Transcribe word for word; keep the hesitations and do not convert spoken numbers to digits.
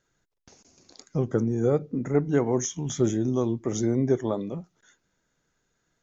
El candidat rep llavors el segell del president d'Irlanda.